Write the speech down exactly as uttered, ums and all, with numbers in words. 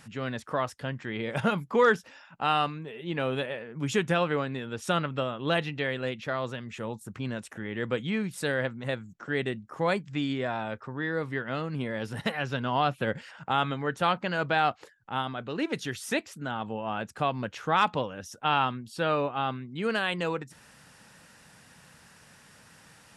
join us cross country here. Of course, um, you know, the, we should tell everyone the, the son of the legendary late Charles M. Schulz, the Peanuts creator. But you, sir, have have created quite the uh, career of your own here as as an author. Um, and we're talking about, um, I believe it's your sixth novel. Uh, it's called Metropolis. Um, so um, you and I know what it's.